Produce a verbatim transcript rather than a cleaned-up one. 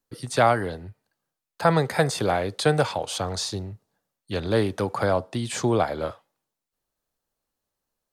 一家人，他们看起来真的好伤心，眼泪都快要滴出来了。